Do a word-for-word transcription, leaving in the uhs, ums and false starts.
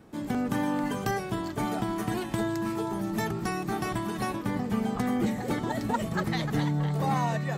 哇，这